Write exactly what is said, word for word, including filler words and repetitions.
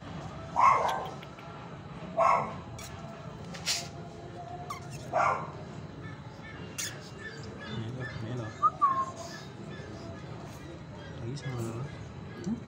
Mẹ lo, mẹ lo. Thấy sao rồi?